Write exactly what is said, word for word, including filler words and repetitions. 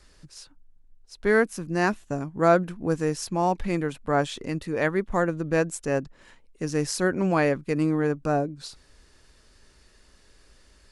Spirits of naphtha, rubbed with a small painter's brush into every part of the bedstead, is a certain way of getting rid of bugs.